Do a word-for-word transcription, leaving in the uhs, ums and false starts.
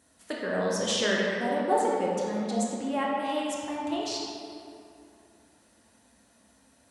The girls assured her that it was a good time just to be out of the Hayes plantation.